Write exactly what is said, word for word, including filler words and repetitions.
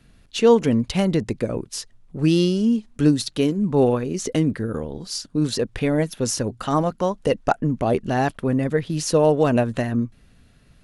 Children tended the goats. Wee, blue-skinned boys and girls, whose appearance was so comical that Button-Bright laughed whenever he saw one of them.